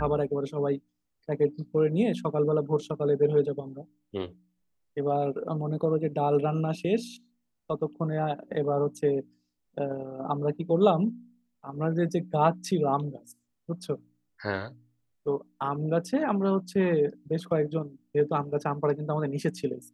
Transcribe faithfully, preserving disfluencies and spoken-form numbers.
খাবার একেবারে সবাই প্যাকেট করে নিয়ে সকালবেলা ভোর সকালে বের হয়ে যাবো আমরা। হুম এবার মনে করো যে ডাল রান্না শেষ, ততক্ষণে আ- এবার হচ্ছে আহ, আমরা কি করলাম, আমরা যে যে গাছ ছিল আম গাছ, বুঝছো, হ্যাঁ তো আম গাছে আমরা হচ্ছে বেশ কয়েকজন, যেহেতু আম গাছে আম পাড়া কিন্তু আমাদের নিষেধ ছিল